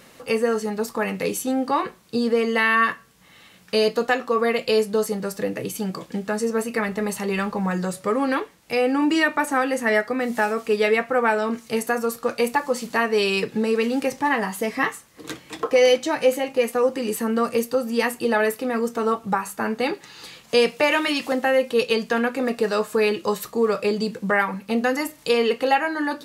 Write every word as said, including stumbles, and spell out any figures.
es de doscientos cuarenta y cinco y de la eh, Total Cover es doscientos treinta y cinco. Entonces básicamente me salieron como al dos por uno. En un video pasado les había comentado que ya había probado estas dos, esta cosita de Maybelline que es para las cejas, que de hecho es el que he estado utilizando estos días y la verdad es que me ha gustado bastante. Eh, pero me di cuenta de que el tono que me quedó fue el oscuro, el deep brown. Entonces el claro no lo